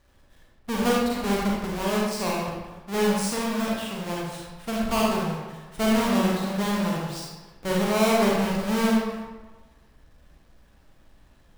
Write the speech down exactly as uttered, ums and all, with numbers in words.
He loved God with the world soul, learned so much from life, from Parliament, from the heart and their lives. They were all living new